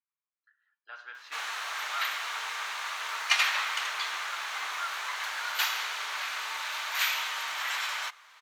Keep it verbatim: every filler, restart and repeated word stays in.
Las versiones